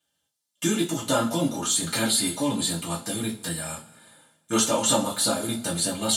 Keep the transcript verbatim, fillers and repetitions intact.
Tyylipuhtaan konkurssin kärsii kolmisen tuhatta yrittäjää, joista osa maksaa yrittämisen laskun